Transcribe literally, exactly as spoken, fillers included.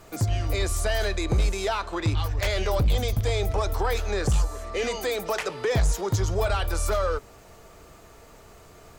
Insanity, mediocrity, and or anything but greatness. Anything but the best, which is what I deserve.